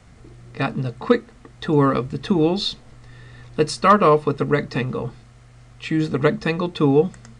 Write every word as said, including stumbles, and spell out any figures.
gotten a quick tour of the tools. Let's start off with the rectangle. Choose the rectangle tool,